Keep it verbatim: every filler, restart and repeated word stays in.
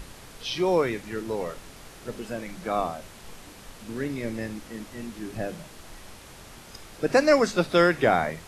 joy of your Lord, representing God, bring him in, in into heaven. But then there was the third guy